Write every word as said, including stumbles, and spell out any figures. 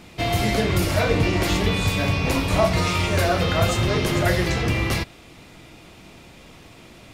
He's going to be heavy. He shoots and tough the shit out of the constantly. Target two.